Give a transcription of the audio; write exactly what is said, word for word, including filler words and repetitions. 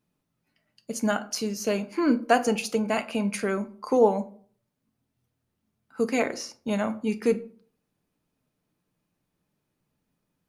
It's not to say, "Hmm, that's interesting, that came true, cool." Who cares, you know? You could